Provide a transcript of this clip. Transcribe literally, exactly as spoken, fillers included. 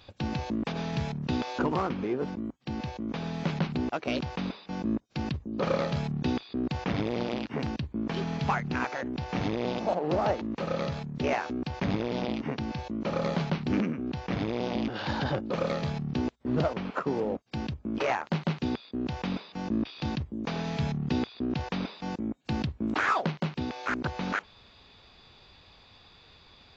Come on, Beavis. Okay. You fart knocker. All right. Yeah. That was cool. Yeah.